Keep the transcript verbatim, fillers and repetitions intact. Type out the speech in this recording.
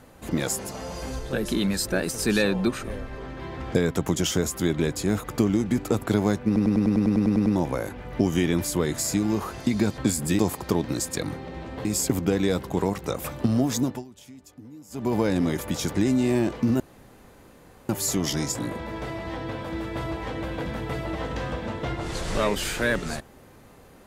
мест. Такие места исцеляют душу. Это путешествие для тех, кто любит открывать новое, уверен в своих силах и готов к трудностям. Здесь, вдали от курортов, можно получить незабываемые впечатления на всю жизнь. Волшебно.